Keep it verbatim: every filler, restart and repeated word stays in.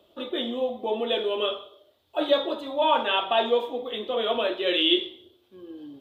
ní pé yín ó gbọmú lẹ́nu ọmọ ó yẹ kó ti wá ọ̀nà àbáyọ fún pé nítorí ọmọ jẹ rèé